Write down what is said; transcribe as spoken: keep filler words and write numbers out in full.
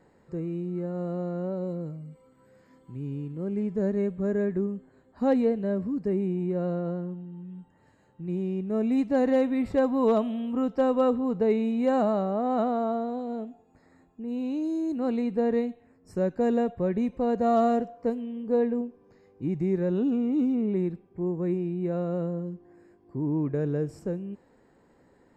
ನೀನೊಲಿದರೆ ಬರಡು ಹಯನಹುದಯ್ಯ, ನೀನೊಲಿದರೆ ವಿಷವು ಅಮೃತಬಹುದಯ್ಯ, ನೀನೊಲಿದರೆ ಸಕಲ ಪಡಿ ಪದಾರ್ಥಗಳು ಇದಿರಲ್ಲಿರ್ಪುವಯ್ಯ. ಕೂಡಲ ಸಂ